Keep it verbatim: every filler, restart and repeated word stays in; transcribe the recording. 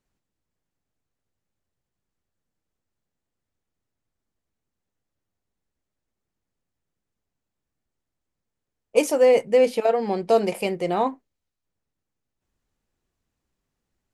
Eso debe, debe llevar un montón de gente, ¿no?